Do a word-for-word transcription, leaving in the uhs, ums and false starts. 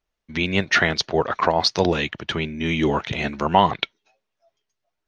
convenient transport across the lake between New York and Vermont.